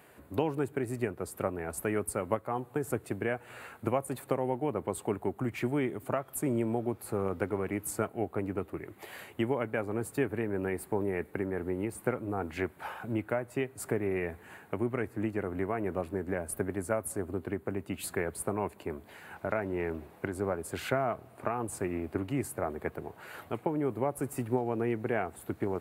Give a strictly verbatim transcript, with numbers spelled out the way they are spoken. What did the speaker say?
Должность президента страны остается вакантной с октября две тысячи двадцать второго года, поскольку ключевые фракции не могут договориться о кандидатуре. Его обязанности временно исполняет премьер-министр Наджиб Микати. Скорее, выбрать лидера в Ливане должны для стабилизации внутриполитической обстановки. Ранее призывали США, Франция и другие страны к этому. Напомню, двадцать седьмого ноября вступила